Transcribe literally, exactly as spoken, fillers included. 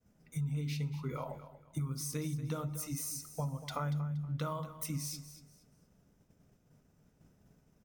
In Haitian Creole, you will say dentiste one more time. Dentiste.